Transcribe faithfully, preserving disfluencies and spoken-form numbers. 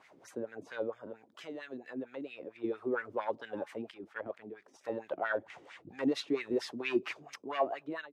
So and so um, Caleb and the many of you who are involved in it, thank you for helping to extend our ministry this week. Well, again, I